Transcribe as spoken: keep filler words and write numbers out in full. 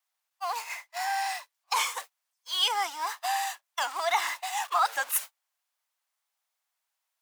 いいわよ。ほら、もっとつ